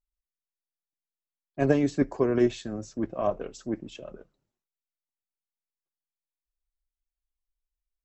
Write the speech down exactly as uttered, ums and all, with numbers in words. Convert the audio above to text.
And then you see correlations with others, with each other.